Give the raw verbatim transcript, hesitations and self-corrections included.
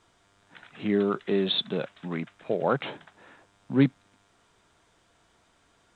Here is the report. Re